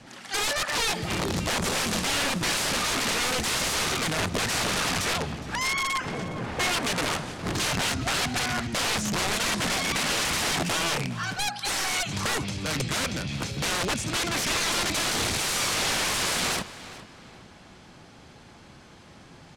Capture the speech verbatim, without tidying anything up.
What's the name of the show?